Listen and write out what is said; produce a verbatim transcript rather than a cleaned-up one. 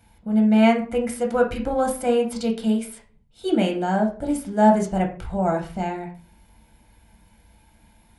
When a man thinks of what people will say in such a case, he may love, but his love is but a poor affair.